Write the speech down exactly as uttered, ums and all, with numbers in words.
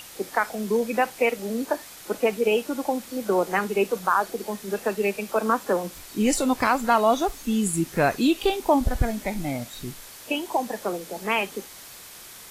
Se ficar com dúvida, pergunta, porque é direito do consumidor, né? Um direito básico do consumidor, que é o direito à informação. Isso no caso da loja física. E quem compra pela internet? Quem compra pela internet